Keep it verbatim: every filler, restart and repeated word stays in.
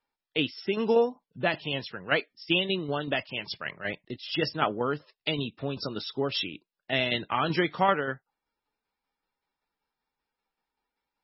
a single back handspring, right? Standing one back handspring, right? It's just not worth any points on the score sheet. And Andre Carter